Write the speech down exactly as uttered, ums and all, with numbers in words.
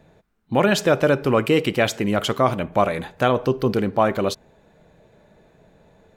Morjesta ja tervetuloa Geekkikästin jakso kahden pariin. Täällä on tuttuun tyylin paikalla